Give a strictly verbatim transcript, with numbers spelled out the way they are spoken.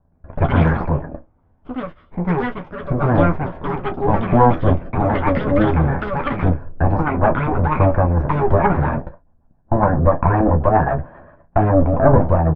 Or that I'm the dad, and the other dad